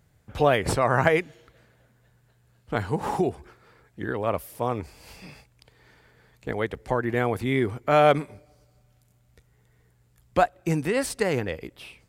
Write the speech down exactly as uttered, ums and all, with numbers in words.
place, all right? Like, ooh, you're a lot of fun. Can't wait to party down with you. Um, but in this day and age,